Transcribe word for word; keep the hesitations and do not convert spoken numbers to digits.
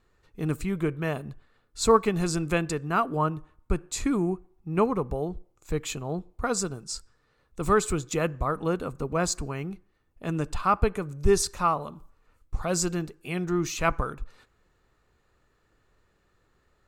In A Few Good Men, Sorkin has invented not one, but two notable fictional presidents. The first was Jed Bartlet of The West Wing, and the topic of this column, President Andrew Shepard.